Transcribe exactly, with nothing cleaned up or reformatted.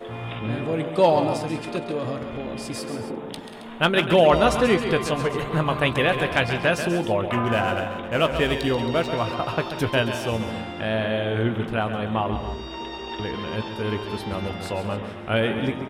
Men vad är det galnaste ryktet du har hört på sistone? Nej, men det galnaste ryktet som, när man tänker rätt, det kanske inte är så galet. Jo, det är det. Jag vill att Fredrik Ljungberg ska vara aktuell som eh, huvudtränare i Malmö. Ett rykte som jag nått sa, men eh,